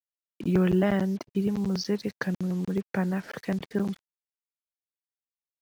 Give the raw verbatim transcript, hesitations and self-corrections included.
Your Land iri mu zerekanwe muri Pan African Film.